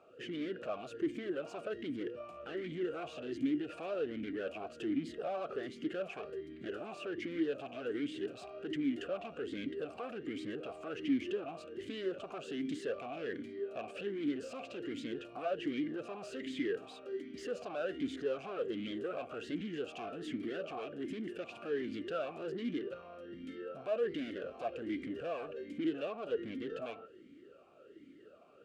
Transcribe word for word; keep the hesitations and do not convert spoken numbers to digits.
Shared costs preferred and effective year. Irish universities may be following undergraduate students all across the country. At research oriented universities, between twenty percent and thirty percent of first year students fail to proceed to second year, and fewer than sixty percent graduate within six years. Systematic disclosure of the number and percentage of students who graduate within fixed periods of time is needed. Better data that can be compared would enable the public to make